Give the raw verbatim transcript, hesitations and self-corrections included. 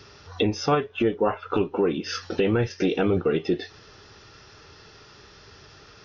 Inside geographical Greece, they mostly emigrated.